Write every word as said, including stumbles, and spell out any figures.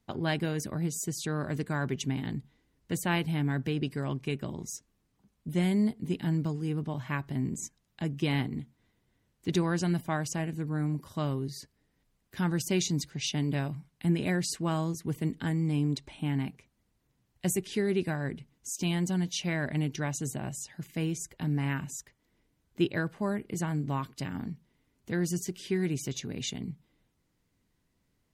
Legos or his sister or the garbage man. Beside him, our baby girl giggles. Then the unbelievable happens. Again. The doors on the far side of the room close. Conversations crescendo, and the air swells with an unnamed panic. A security guard stands on a chair and addresses us, her face a mask. The airport is on lockdown. There is a security situation.